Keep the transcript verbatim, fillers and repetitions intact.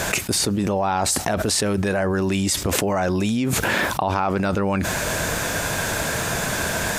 This will be the last episode that I release before I leave. I'll have another one